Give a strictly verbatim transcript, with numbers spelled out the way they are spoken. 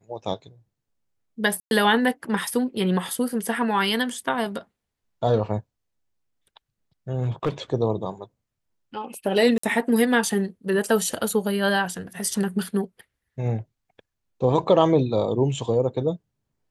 متعة كده. بس لو عندك محسوم يعني محصور في مساحة معينة مش هتعرف بقى. أيوة فاهم. مم، فكرت في كده برضه عامة. اه، استغلال المساحات مهم عشان بالذات لو الشقة صغيرة عشان ما تحسش انك مخنوق. مم. طب بفكر أعمل روم صغيرة كده،